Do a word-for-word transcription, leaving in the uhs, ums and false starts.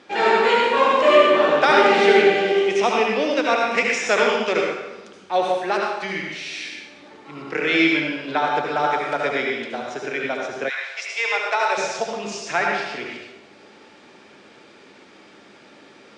Dankeschön. Jetzt haben wir einen wunderbaren Text darunter auf Plattdeutsch. In Bremen, Lade, Plage, Plage, Welt, Latze drin, Latze drei. Ist jemand da, der Sockenstein spricht?